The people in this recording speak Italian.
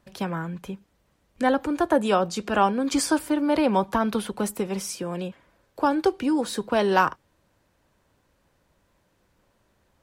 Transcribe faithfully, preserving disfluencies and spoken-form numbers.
chiamanti. Nella puntata di oggi però non ci soffermeremo tanto su queste versioni, quanto più su quella